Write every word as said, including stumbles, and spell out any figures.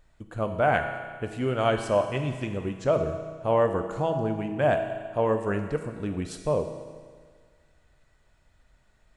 You come back. If you and I saw anything of each other, however calmly we met, however indifferently we spoke,